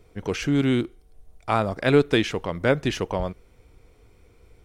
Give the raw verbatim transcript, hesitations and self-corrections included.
Mikor sűrű, állnak előtte is sokan, bent is sokan van,